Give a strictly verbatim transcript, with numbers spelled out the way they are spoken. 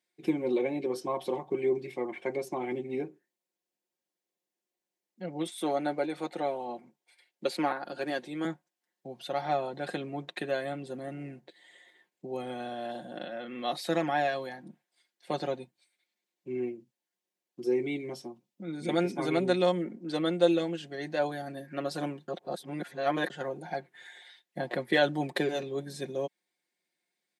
من الأغاني اللي باسمعها بصراحة كل يوم دي، فمحتاج أسمع أغاني جديدة. بص، هو أنا بقالي فترة بسمع أغاني قديمة، وبصراحة داخل مود كده أيام زمان، ومأثرة معايا أوي يعني الفترة دي. إمم، زي مين مثلًا؟ مين زمان بتسمع زمان ده مين؟ اللي هو زمان ده اللي هو مش بعيد أوي يعني، احنا مثلا أظن في الأيام العشرة ولا حاجة. يعني كان في ألبوم كده الويجز اللي هو